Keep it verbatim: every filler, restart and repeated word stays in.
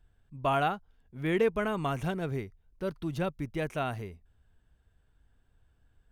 बाळा, वेडेपणा माझा नव्हे, तर तुझ्या पित्याचा आहे.